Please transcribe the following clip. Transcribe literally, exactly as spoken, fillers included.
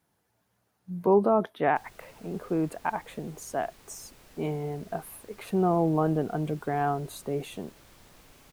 "Bulldog Jack" includes action sets in a fictional London Underground station.